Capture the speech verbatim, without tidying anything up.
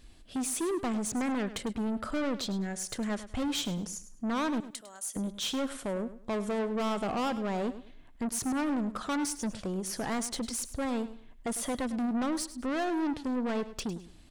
He seemed by his manner to be encouraging us to have patience, nodding to us in a cheerful, although rather odd way, and smiling constantly so as to display a set of the most brilliantly white teeth.